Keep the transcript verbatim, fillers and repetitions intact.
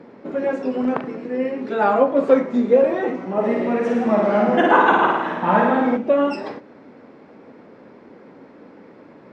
¿Peleas como una tigre? Claro, pues soy tigre. Más bien pareces marrano. Ay, manita.